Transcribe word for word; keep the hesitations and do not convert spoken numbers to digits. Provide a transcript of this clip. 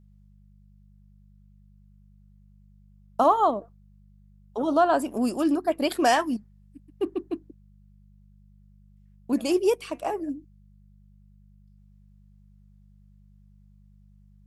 اه والله العظيم، ويقول نكت رخمه قوي، وتلاقيه بيضحك قوي.